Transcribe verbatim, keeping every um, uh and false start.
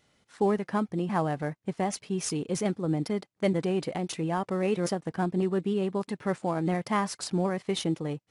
For the company, however, if S P C is implemented, then the data entry operators of the company would be able to perform their tasks more efficiently.